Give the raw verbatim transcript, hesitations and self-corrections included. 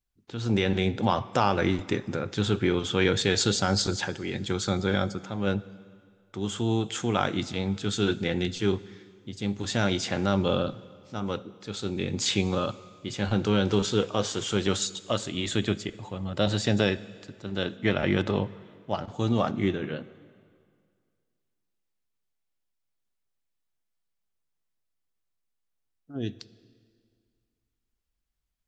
就是年龄往大了一点的，就是比如说有些是三十才读研究生这样子，他们读书出来已经就是年龄就已经不像以前那么那么就是年轻了。以前很多人都是二十岁就是二十一岁就结婚了，但是现在真的越来越多晚婚晚育的人。对，